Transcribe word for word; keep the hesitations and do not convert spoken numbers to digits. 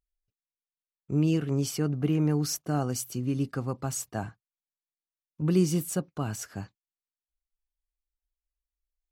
Мир несет бремя усталости Великого Поста. Близится Пасха.